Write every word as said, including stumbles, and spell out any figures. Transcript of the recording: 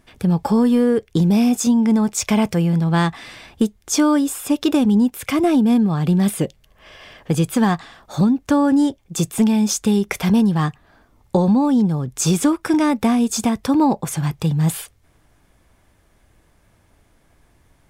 でもこういうイメージングの力というのは一朝一夕で身につかない面もあります。実は本当に実現していくためには思いの持続が大事だとも教わっています。